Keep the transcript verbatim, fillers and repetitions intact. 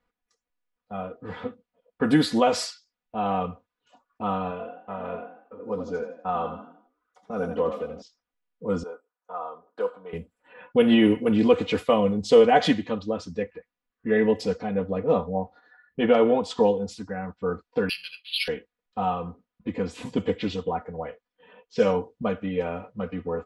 uh, produce less, uh, uh, uh, what is it? Um, not endorphins. What is it? Um, dopamine. When you when you look at your phone, and so it actually becomes less addicting. You're able to kind of like, oh well, maybe I won't scroll Instagram for thirty minutes straight um, because the pictures are black and white. So might be uh, might be worth